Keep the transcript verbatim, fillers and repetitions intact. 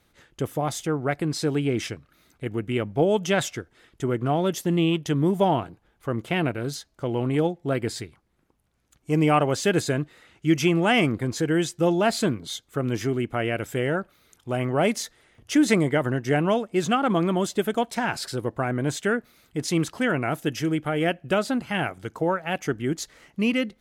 to foster reconciliation. It would be a bold gesture to acknowledge the need to move on from Canada's colonial legacy. In the Ottawa Citizen, Eugene Lang considers the lessons from the Julie Payette affair. Lang writes, "Choosing a Governor-General is not among the most difficult tasks of a Prime Minister. It seems clear enough that Julie Payette doesn't have the core attributes needed